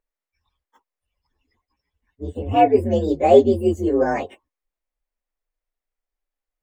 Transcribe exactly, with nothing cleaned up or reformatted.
You can have as many babies as you like.